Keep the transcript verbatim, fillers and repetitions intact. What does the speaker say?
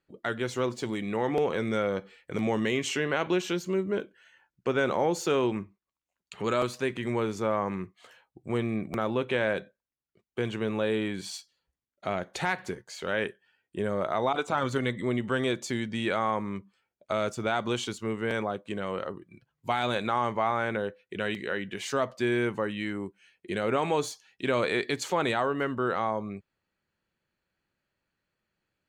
I guess, relatively normal in the in the more mainstream abolitionist movement. But then also, what I was thinking was um, when when I look at Benjamin Lay's uh, tactics, right? You know, a lot of times when it, when you bring it to the um uh, to the abolitionist movement, like, you know, violent, non-violent, or, you know, are you, are you disruptive? Are you, you know, it almost, you know, it, it's funny. I remember um.